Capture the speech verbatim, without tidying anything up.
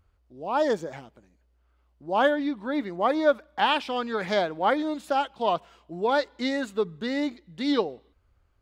Why is it happening? Why are you grieving? Why do you have ash on your head? Why are you in sackcloth? What is the big deal?